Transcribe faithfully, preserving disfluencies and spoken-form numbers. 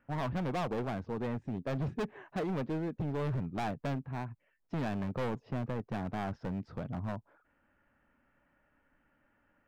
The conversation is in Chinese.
我好像没办法委婉说这件事情，但就是他英文就是听说很烂，但他竟然能够现在在加拿大生存，然后